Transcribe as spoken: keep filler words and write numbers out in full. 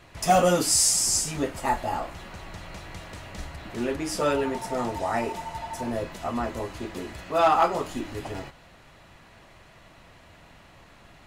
Turbo C with tap out. And let me so let me turn white. Turn that. I might gonna keep it. Well, I'm gonna keep the jump.